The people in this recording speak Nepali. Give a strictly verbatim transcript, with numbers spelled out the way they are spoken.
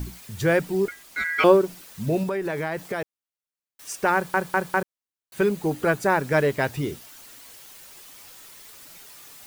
जयपुर और मुम्बई लगायतका स्टार फिल्मको प्रचार गरेका थिए।